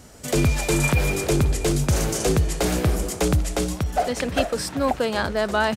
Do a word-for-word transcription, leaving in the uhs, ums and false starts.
There's some people snorkeling out there by